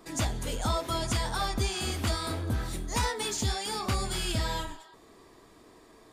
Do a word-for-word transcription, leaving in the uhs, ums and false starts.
Jeffy Oboja Odido, let me show you who we are.